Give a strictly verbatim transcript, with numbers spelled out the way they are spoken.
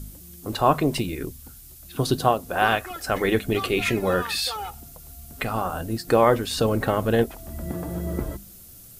I'm talking to you. You're supposed to talk back. That's how radio communication works. God, these guards are so incompetent.